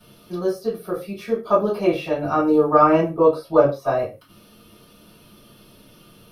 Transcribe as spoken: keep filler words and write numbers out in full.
be listed for future publication on the Orion Books website.